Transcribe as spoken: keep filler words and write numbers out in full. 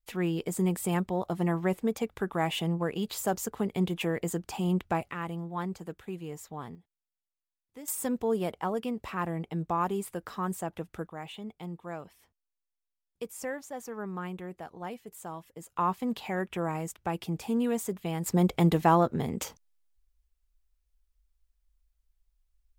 three is an example of an arithmetic progression where each subsequent integer is obtained by adding one to the previous one. This simple yet elegant pattern embodies the concept of progression and growth. It serves as a reminder that life itself is often characterized by continuous advancement and development.